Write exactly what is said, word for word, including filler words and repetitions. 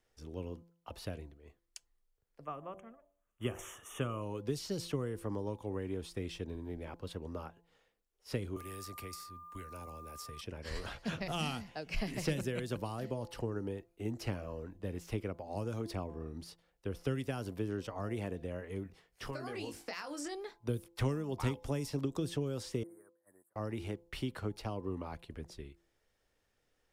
It's a little upsetting to me. The volleyball tournament? Yes. So this is a story from a local radio station in Indianapolis. I will not say who it is in case we are not on that station. I don't know. Uh, okay. It says there is a volleyball tournament in town that has taken up all the hotel rooms. There are thirty thousand visitors already headed there. thirty thousand? The tournament will take wow. place in Lucas Oil Stadium and it's already hit peak hotel room occupancy.